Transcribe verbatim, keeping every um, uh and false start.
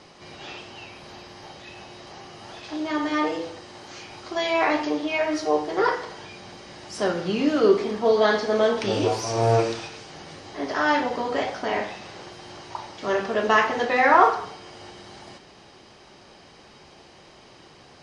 Okay, now Maddie, Claire, I can hear, has woken up. So you can hold on to the monkeys, and I will go get Claire. Do you want to put them back in the barrel?